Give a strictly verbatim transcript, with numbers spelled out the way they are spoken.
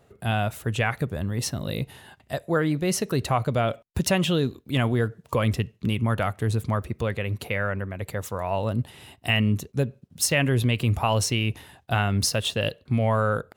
uh, for Jacobin recently, where you basically talk about potentially, you know, we're going to need more doctors if more people are getting care under Medicare for All, and and that Sanders making policy um, such that more